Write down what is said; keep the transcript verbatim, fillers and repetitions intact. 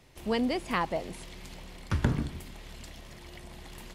When this happens,